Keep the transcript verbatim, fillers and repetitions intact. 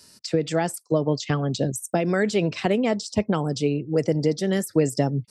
to address global challenges. By merging cutting-edge technology with indigenous wisdom,